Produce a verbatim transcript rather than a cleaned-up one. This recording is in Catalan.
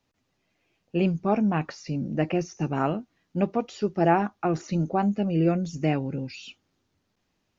L'import màxim d'aquest aval no pot superar els cinquanta milions d'euros.